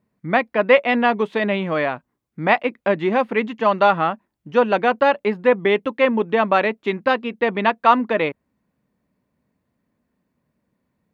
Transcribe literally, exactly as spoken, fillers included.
ਮੈਂ ਕਦੇ ਇੰਨਾ ਗੁੱਸੇ ਨਹੀਂ ਹੋਇਆ। ਮੈਂ ਇੱਕ ਅਜਿਹਾ ਫਰਿੱਜ ਚਾਹੁੰਦਾ ਹਾਂ ਜੋ ਲਗਾਤਾਰ ਇਸ ਦੇ ਬੇਤੁਕੇ ਮੁੱਦਿਆਂ ਬਾਰੇ ਚਿੰਤਾ ਕੀਤੇ ਬਿਨਾਂ ਕੰਮ ਕਰੇ!